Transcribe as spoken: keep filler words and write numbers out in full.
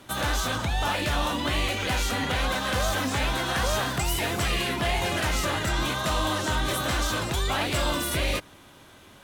Раша, поем мы, пляшем, Made in Russia, Made in Russia. Все мы Made in Russia, никто нам не страшен, поем все.